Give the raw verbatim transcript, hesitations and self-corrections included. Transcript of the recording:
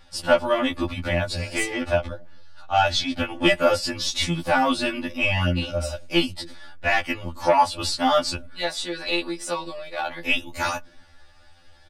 It's Pepperoni Poopy Pants, a k a. Pepper. Uh, she's been with us since two thousand eight, back in La Crosse, Wisconsin. Yes, she was eight weeks old when we got her. Eight, God.